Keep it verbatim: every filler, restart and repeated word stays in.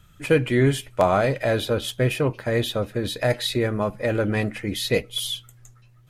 Introduced by as a special case of his axiom of elementary sets.